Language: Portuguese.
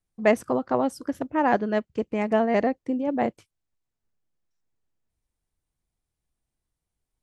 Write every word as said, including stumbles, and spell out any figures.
soubesse colocar o açúcar separado, né? Porque tem a galera que tem diabetes.